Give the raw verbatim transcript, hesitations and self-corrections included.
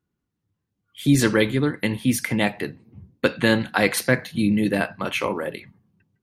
He's irregular and he's connected, but then I expect you knew that much already.